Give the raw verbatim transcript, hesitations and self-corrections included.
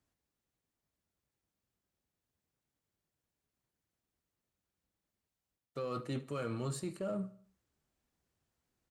Todo tipo de música.